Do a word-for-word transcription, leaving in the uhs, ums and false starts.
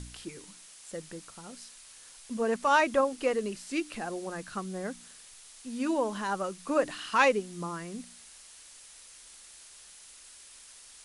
you," said Big Klaus. "But if I don't get any sea cattle when I come there, you will have a good hiding, mind."